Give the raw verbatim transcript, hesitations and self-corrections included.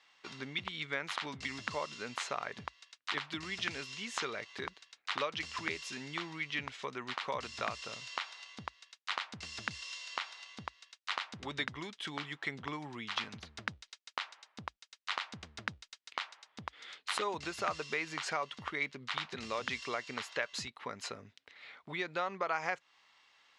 the MIDI events will be recorded inside. If the region is deselected, Logic creates a new region for the recorded data. With the glue tool you can glue regions. So these are the basics how to create a beat in Logic like in a step sequencer. We are done, but I have